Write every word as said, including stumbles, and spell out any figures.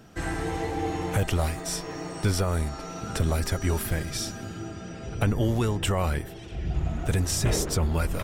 Headlights designed to light up your face. An all-wheel drive that insists on weather.